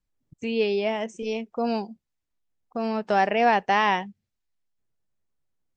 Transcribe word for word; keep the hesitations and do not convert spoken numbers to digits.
Sí, ella así es como, como toda arrebatada.